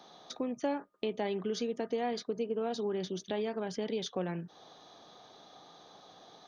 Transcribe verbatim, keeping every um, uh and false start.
Hezkuntza eta inklusibitatea eskutik doaz gure sustraiak baserri eskolan.